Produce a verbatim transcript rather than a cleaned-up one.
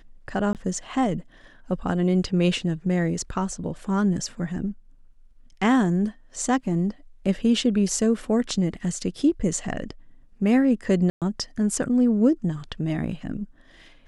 cut off his head upon an intimation of Mary's possible fondness for him. And, second, if he should be so fortunate as to keep his head, Mary could not, and certainly would not, marry him.